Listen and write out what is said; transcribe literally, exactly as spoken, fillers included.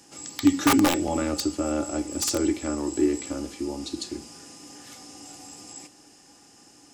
You could make one out of a, a soda can or a beer can if you wanted to.